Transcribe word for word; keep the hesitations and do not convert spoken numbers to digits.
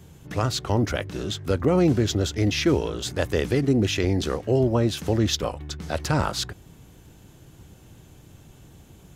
Plus Contractors, the growing business ensures that their vending machines are always fully stocked, a task